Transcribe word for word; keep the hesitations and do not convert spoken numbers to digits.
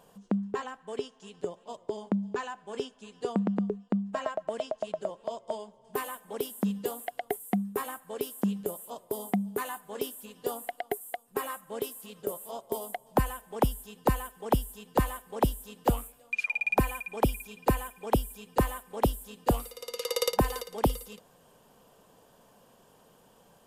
Bala borikido, oh oh, bala borikido, bala borikido, oh oh, bala borikido, bala borikido, oh oh, bala borikido, bala borikido, oh oh, bala borikido, bala borikido, bala borikido, bala borikido, bala borikido, bala borikido, bala borikido.